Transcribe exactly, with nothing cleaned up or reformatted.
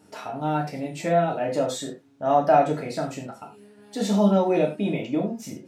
糖啊、甜甜圈啊来教室，然后大家就可以上去拿。这时候呢，为了避免拥挤，